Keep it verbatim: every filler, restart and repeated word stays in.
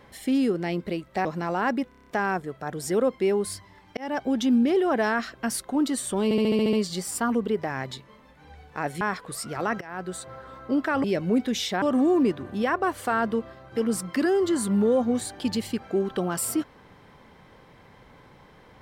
Fio na empreitada torná-la habitável para os europeus era o de melhorar as condições de salubridade. Havia arcos e alagados, um calor muito chato, úmido e abafado pelos grandes morros que dificultam a circulação.